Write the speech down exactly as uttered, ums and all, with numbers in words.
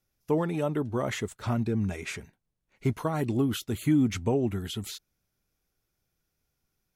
thorny underbrush of condemnation. He pried loose the huge boulders of